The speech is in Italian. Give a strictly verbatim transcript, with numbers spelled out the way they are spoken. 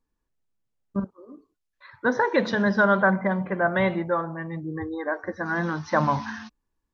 Mhm. Lo sai che ce ne sono tanti anche da me di dolmeni e di meniere, anche se noi non siamo